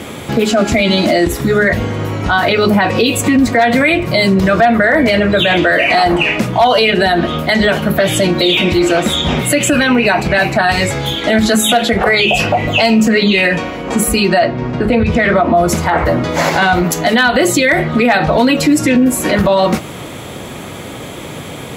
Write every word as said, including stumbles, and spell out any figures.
Vocational training is we were uh, able to have eight students graduate in November, the end of November, and all eight of them ended up professing faith in Jesus. Six of them we got to baptize, and it was just such a great end to the year to see that the thing we cared about most happened. Um, and now this year we have only two students involved